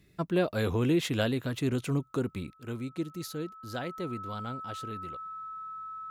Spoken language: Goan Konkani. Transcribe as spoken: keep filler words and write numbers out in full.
आपल्या ऐहोले शिलालेखाची रचणूक करपी रविकीर्ती सयत जायत्या विद्वानांक आश्रय दिलो.